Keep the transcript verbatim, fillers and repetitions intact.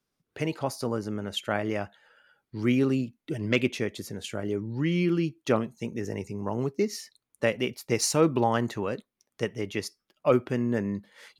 Pentecostalism in Australia really, and mega churches in Australia really don't think there's anything wrong with this. They, it's, they're so blind to it that they're just open and,